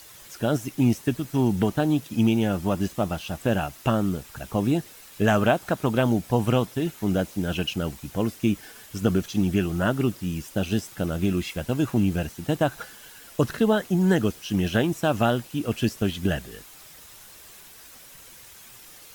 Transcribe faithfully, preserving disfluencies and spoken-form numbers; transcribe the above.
Skaz Instytutu Botaniki imienia Władysława Schaffera Pan w Krakowie, laureatka programu Powroty Fundacji na Rzecz Nauki Polskiej, zdobywczyni wielu nagród i stażystka na wielu światowych uniwersytetach, odkryła innego sprzymierzeńca walki o czystość gleby.